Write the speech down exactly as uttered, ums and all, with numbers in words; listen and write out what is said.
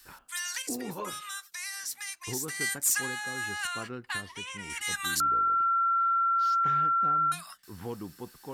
Hugo. Hugo se tak polekal, že spadl, částečně už opilý do vody. Stál tam, vodu pod kolem.